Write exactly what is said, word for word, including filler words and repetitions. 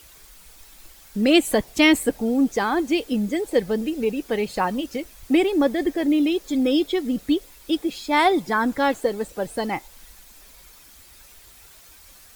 में सच्चैं सकून च आं जे इंजन सरबंधी मेरी परेशानी च मेरी मदद करने लेई चेन्नई च वीपी इक शैल जानकार सर्विस पर्सन ऐ।